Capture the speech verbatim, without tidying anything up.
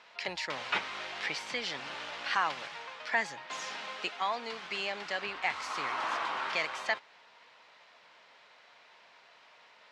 Control, precision, power, presence. The all-new B M W X Series. Get accepted.